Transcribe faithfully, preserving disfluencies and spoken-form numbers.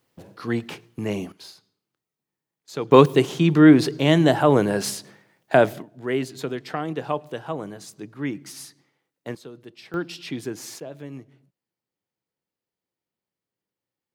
Greek names. So both the Hebrews and the Hellenists have raised, so they're trying to help the Hellenists, the Greeks, and so the church chooses seven